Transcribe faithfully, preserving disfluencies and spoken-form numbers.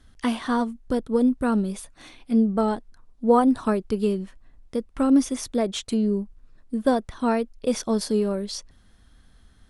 I have but one promise, and but one heart to give. That promise is pledged to you. That heart is also yours.